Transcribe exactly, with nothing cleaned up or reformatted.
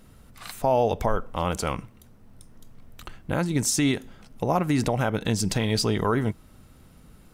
fall apart on its own. Now, as you can see, a lot of these don't happen instantaneously or even